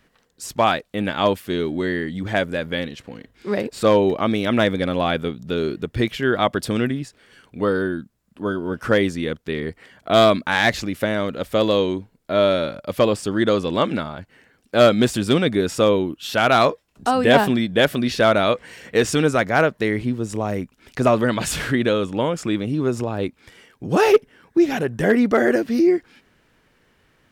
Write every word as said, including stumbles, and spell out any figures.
spot in the outfield where you have that vantage point. Right. So, I mean, I'm not even going to lie. The, the, the picture opportunities were, were, were crazy up there. Um, I actually found a fellow, uh, a fellow Cerritos alumni, uh, Mister Zuniga. So shout out. Oh, definitely, yeah. definitely shout out. As soon as I got up there, he was like, because I was wearing my Cerritos long sleeve, and he was like, what? We got a Dirty Bird up here?